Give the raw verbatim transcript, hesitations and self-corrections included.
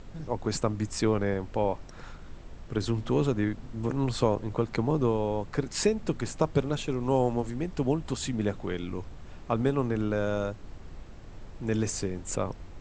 ho questa ambizione un po' presuntuosa di, non lo so, in qualche modo cre- sento che sta per nascere un nuovo movimento molto simile a quello, almeno nel- nell'essenza.